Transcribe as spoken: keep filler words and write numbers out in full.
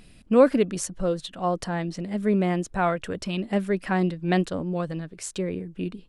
Nor could it be supposed at all times in every man's power to attain every kind of mental more than of exterior beauty.